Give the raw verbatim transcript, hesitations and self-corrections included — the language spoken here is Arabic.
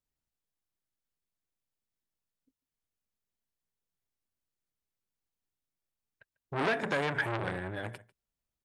والله كانت أيام حلوة يعني أكيد.